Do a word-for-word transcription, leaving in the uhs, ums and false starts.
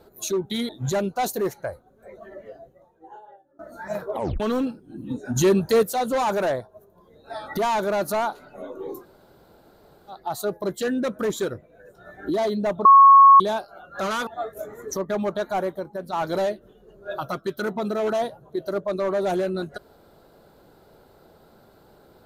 शेवटी जनता श्रेष्ठ आहे म्हणून जनतेचा जो आग्रह आहे त्या आग्रहाचा असं प्रचंड प्रेशर या इंदापूरच्या तळा छोट्या मोठ्या कार्यकर्त्यांचा आग्रह आहे। आता पितृ पंधरवडा आहे, पितृ पंधरवडा झाल्यानंतर